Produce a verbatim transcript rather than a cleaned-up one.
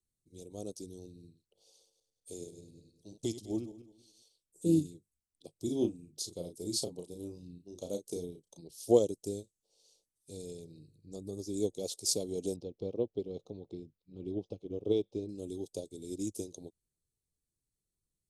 Mi hermano tiene un, eh, un pitbull y los pitbull se caracterizan por tener un, un carácter como fuerte. Eh, no, no, no te digo que, que sea violento el perro, pero es como que no le gusta que lo reten, no le gusta que le griten, como